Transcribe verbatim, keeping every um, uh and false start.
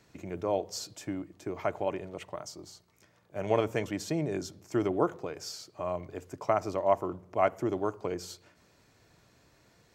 speaking adults to, to high-quality English classes. And one of the things we've seen is through the workplace, um, if the classes are offered by, through the workplace,